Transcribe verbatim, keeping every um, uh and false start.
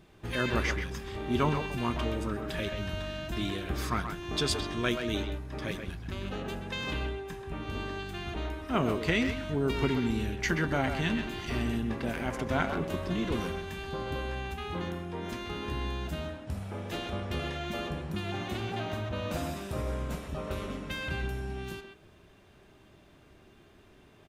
airbrush with. You don't want to over tighten the uh, front, just lightly tighten it. Okay, we're putting the uh, trigger back in, and uh, after that we'll put the needle in.